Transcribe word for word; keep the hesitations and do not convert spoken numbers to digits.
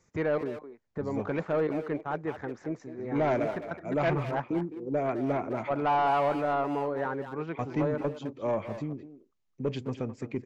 كتير قوي، تبقى بالظبط. مكلفة قوي، ممكن تعدي الخمسين س- يعني لا ممكن لا تعدي لا، احنا ألف أحلى. حاطين، لا لا لا، ولا ولا مو يعني بروجكت حاطين صغير. بادجت، اه حاطين بادجت مثلا سكه